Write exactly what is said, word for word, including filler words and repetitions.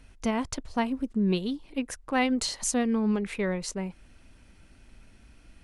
Dare to play with me? Exclaimed Sir Norman furiously.